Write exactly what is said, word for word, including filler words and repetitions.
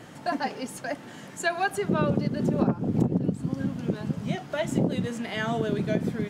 So what's involved in the tour? Can you tell us a little bit about it? Yeah, basically there's an hour where we go through